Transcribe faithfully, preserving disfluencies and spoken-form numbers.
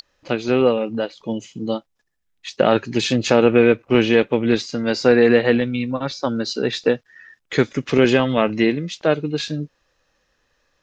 avantajları da var ders konusunda. İşte arkadaşın çağırıp eve proje yapabilirsin vesaire. Hele hele mimarsan mesela işte köprü projem var diyelim. İşte arkadaşın